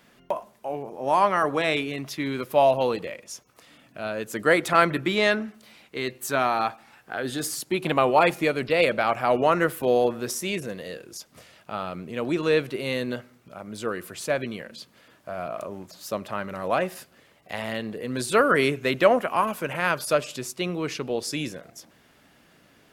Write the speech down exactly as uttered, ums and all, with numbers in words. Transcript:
along our way into the fall holy days. Uh, it's a great time to be in. It's, uh, I was just speaking to my wife the other day about how wonderful the season is. Um, you know, we lived in uh, Missouri for seven years, uh, sometime in our life. And in Missouri, they don't often have such distinguishable seasons.